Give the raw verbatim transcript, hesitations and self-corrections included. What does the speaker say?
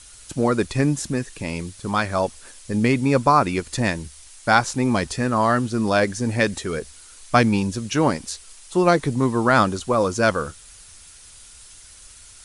Once more the tinsmith came to my help and made me a body of tin, fastening my tin arms and legs and head to it by means of joints, so that I could move around as well as ever.